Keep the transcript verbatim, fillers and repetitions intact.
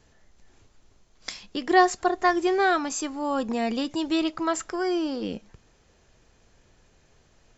игра спартак динамо сегодня летний берег москвы